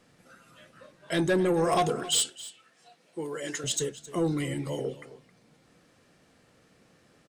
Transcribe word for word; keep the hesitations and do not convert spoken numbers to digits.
And then there were others who were interested only in gold.